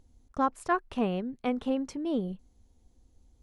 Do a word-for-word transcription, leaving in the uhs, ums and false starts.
Klopstock came and came to me.